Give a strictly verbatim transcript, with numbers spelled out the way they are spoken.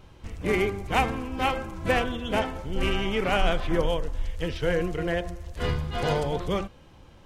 I gamla bella lira fjord, en skön brunett på sjön.